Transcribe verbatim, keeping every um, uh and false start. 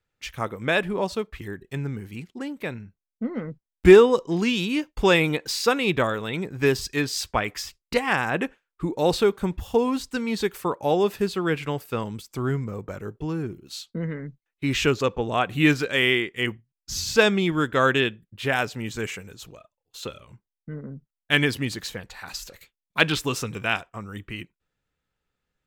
Chicago Med, who also appeared in the movie Lincoln. Hmm. Bill Lee playing Sonny Darling. This is Spike's dad, who also composed the music for all of his original films through Mo Better Blues. Mm-hmm. He shows up a lot. He is a, a semi-regarded jazz musician as well. So, mm-hmm. And his music's fantastic. I just listened to that on repeat.